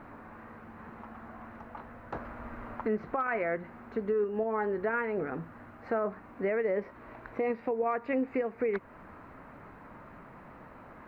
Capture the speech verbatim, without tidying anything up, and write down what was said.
inspired to do more in the dining room. So there it is. Thanks for watching. Feel free to